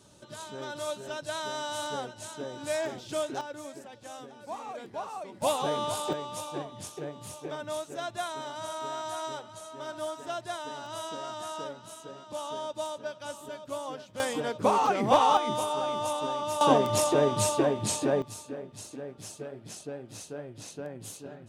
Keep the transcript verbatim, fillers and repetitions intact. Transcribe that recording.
منو زدن له شد عروسکم منو زدن منو زدن بابا به قصد کش بین کوچه های